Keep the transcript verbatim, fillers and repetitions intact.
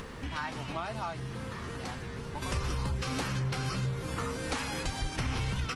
Thay một mới thôi.